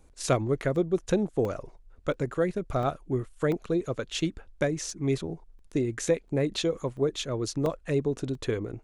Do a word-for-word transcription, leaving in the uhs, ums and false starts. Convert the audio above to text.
Some were covered with tin foil, but the greater part were frankly of a cheap base metal, the exact nature of which I was not able to determine.